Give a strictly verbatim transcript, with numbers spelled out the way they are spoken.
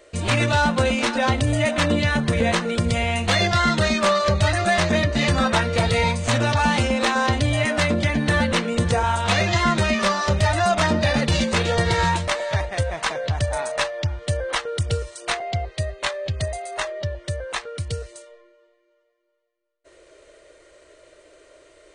Girma bai tani ya duniya ku yanninye. Girma bai wo kanu bai fente ma bankale. Siba ba ilani ya menken na diminta. Girma bai wo kanu bankale di tilona.